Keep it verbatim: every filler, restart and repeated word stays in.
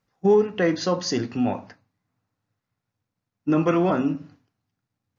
four types of silk moth. Number one,